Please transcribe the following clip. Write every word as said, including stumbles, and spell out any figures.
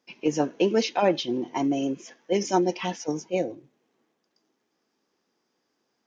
is of English origin and means "lives on the castle's hill".